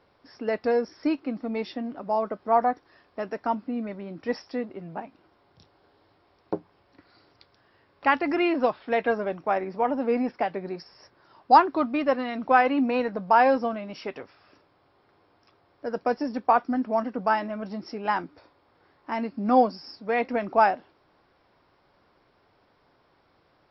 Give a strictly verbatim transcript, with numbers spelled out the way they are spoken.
letters seek information about a product that the company may be interested in buying. Categories of letters of inquiries. What are the various categories? One could be that an inquiry made at the buyer's own initiative, that the purchase department wanted to buy an emergency lamp and it knows where to inquire.